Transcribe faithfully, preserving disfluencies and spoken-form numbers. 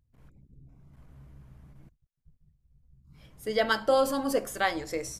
Se llama Todos somos extraños, es.